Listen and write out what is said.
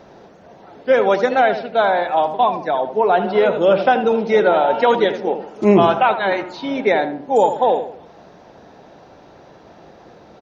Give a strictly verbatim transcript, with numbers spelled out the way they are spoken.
对，我现在是在啊旺角波兰街和山东街的交界处，嗯，啊，大概七点过后。